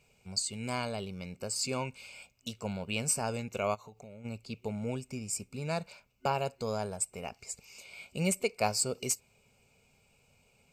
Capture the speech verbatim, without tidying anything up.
emocional, alimentación y, como bien saben, trabajo con un equipo multidisciplinar para todas las terapias. En este caso es